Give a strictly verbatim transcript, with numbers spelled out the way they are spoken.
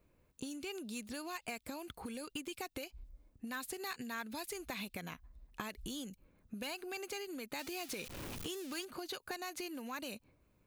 ᱤᱧᱨᱮᱱ ᱜᱤᱫᱽᱨᱟᱹᱣᱟᱜ ᱮᱠᱟᱣᱩᱱᱴ ᱠᱷᱩᱞᱟᱹᱣ ᱤᱫᱤ ᱠᱟᱛᱮ ᱱᱟᱥᱮᱱᱟᱜ ᱱᱟᱨᱵᱷᱟᱥ ᱤᱧ ᱛᱟᱦᱮᱸ ᱠᱟᱱᱟ ᱟᱨ ᱤᱧ ᱵᱮᱝᱠ ᱢᱮᱱᱮᱡᱟᱨᱤᱧ ᱢᱮᱛᱟᱫᱮᱭᱟ ᱡᱮ ᱤᱧ ᱵᱟᱹᱧ ᱠᱷᱚᱡᱚᱜ ᱠᱟᱱᱟ ᱡᱮ ᱱᱚᱶᱟ ᱨᱮ